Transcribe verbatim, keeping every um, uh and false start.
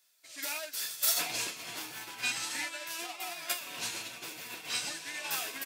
You guys.